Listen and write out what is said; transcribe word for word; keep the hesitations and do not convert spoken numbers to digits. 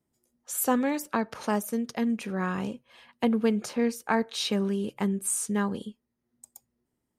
Summers are pleasant and dry, and winters are chilly and snowy.